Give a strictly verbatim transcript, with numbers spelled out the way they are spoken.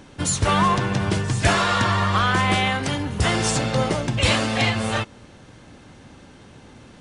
Strong.